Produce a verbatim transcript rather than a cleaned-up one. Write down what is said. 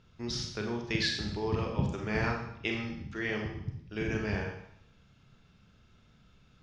the northeastern border of the Mare Imbrium lunar mare.